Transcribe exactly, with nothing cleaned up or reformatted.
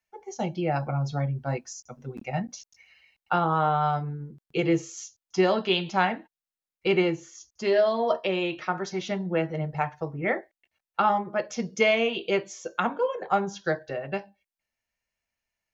had this idea when I was riding bikes over the weekend. Um, it is still game time. It is still a conversation with an impactful leader. Um, but today it's, I'm going unscripted.